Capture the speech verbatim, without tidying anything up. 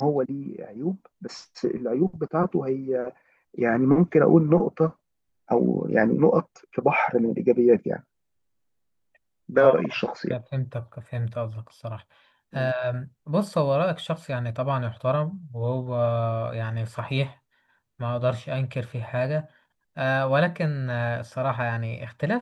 هو ليه عيوب، بس العيوب بتاعته هي يعني ممكن اقول نقطة او يعني نقط في بحر من الايجابيات يعني. ده اه رأيي الشخصي يعني. فهمتك فهمت قصدك الصراحة. مم. آم، بص، هو رأيك الشخصي يعني طبعا يحترم، وهو يعني صحيح، ما اقدرش انكر فيه حاجة. آه ولكن آه الصراحة يعني اختلاف